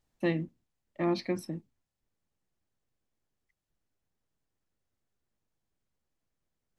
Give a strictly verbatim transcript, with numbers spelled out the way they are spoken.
Sei. Eu acho que eu sei.